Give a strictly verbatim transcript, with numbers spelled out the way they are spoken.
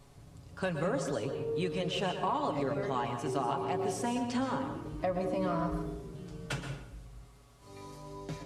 Conversely, you can shut all of your appliances off at the same time. Everything off.